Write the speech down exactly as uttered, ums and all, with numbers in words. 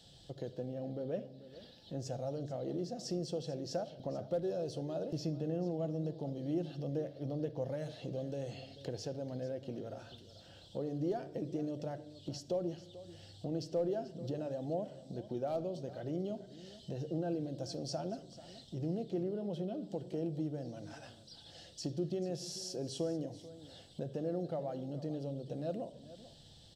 que tenía un bebé encerrado en Caballeriza, sin socializar, con la pérdida de su madre y sin tener un lugar donde convivir, donde, donde correr y donde crecer de manera equilibrada. Hoy en día él tiene otra historia, una historia llena de amor, de cuidados, de cariño, de una alimentación sana y de un equilibrio emocional, porque él vive en manada. Si tú tienes el sueño de tener un caballo y no tienes dónde tenerlo,